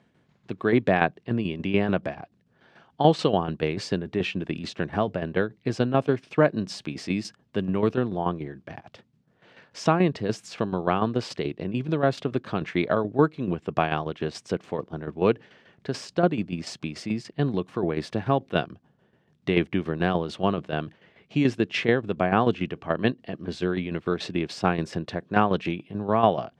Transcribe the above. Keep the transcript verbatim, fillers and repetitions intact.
the gray bat, and the Indiana bat. Also on base, in addition to the eastern hellbender, is another threatened species, the northern long-eared bat. Scientists from around the state and even the rest of the country are working with the biologists at Fort Leonard Wood to study these species and look for ways to help them. Dave Duvernell is one of them. He is the chair of the biology department at Missouri University of Science and Technology in Rolla.